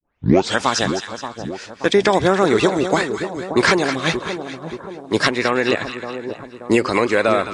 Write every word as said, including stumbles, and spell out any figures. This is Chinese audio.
我才发现，在这照片上有些古怪，你看见了吗？你看这张人脸，你可能觉得